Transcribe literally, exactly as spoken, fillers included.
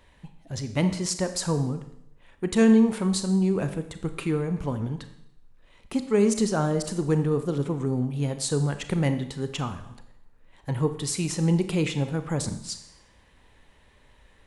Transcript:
as he bent his steps homeward, returning from some new effort to procure employment, Kit raised his eyes to the window of the little room he had so much commended to the child, and hoped to see some indication of her presence.